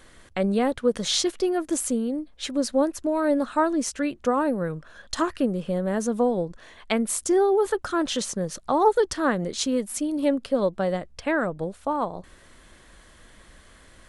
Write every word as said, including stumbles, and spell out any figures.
And yet, with a shifting of the scene, she was once more in the Harley Street drawing-room, talking to him as of old, and still with a consciousness all the time that she had seen him killed by that terrible fall.